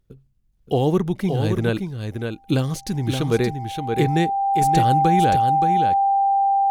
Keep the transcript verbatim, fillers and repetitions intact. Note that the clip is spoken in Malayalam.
ഓവർ ബുക്കിംഗ് ആയതിനാൽ ലാസ്റ്റ് നിമിഷം വരെ എന്നെ സ്റ്റാൻഡ് ബൈയിലാക്കി.